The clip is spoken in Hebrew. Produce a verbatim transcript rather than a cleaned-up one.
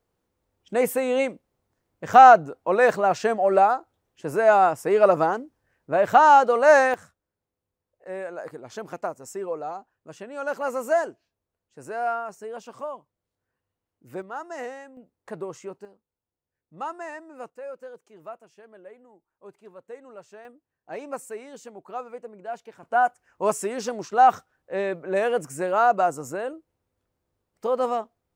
שני שעירים. אחד הולך להשם עולה, שזה השעיר הלבן, והאחד הולך להשם חטאת, השעיר עולה, והשני הולך לעזאזל, שזה השעיר השחור. ומה מהם קדוש יותר? מה מהם מבטא יותר את קרבת השם אלינו, או את קרבתנו לשם? האם השעיר שמוקרב בבית המקדש כחטאת, או השעיר שמושלך אה, לארץ גזרה בעזאזל? אותו דבר.